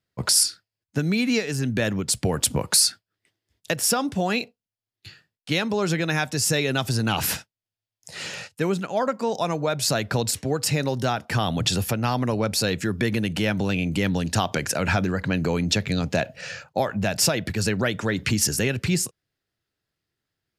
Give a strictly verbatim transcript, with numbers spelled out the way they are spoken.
books. The media is in bed with sports books. At some point, gamblers are going to have to say enough is enough. There was an article on a website called sports handle dot com, which is a phenomenal website. If you're big into gambling and gambling topics, I would highly recommend going and checking out that art, that site because they write great pieces. They had a piece